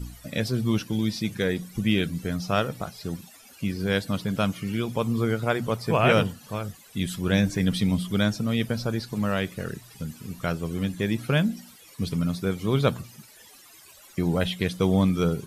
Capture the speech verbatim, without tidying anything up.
essas duas que o Louis C K podia pensar, pá, se ele quiser, se nós tentarmos fugir, ele pode nos agarrar e pode ser claro, pior. Claro. E o segurança, ainda por cima um segurança, não ia pensar isso com Mariah Carey. Portanto, o caso obviamente que é diferente, mas também não se deve valorizar, porque eu acho que esta onda